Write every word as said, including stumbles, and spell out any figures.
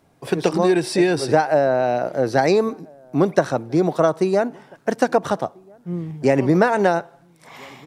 في التقدير السياسي زعيم منتخب ديمقراطيا ارتكب خطأ. يعني بمعنى